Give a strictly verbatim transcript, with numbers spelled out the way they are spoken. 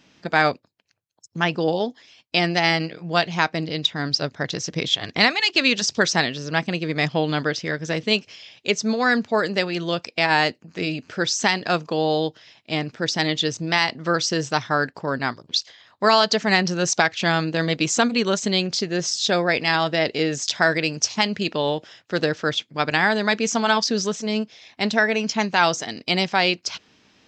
about my goal and then what happened in terms of participation. And I'm going to give you just percentages. I'm not going to give you my whole numbers here because I think it's more important that we look at the percent of goal and percentages met versus the hardcore numbers. We're all at different ends of the spectrum. There may be somebody listening to this show right now that is targeting ten people for their first webinar. There might be someone else who's listening and targeting ten thousand. And if I t-